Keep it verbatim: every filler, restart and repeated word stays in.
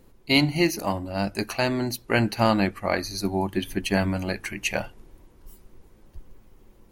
In his honour, the Clemens Brentano Prize is awarded for German literature.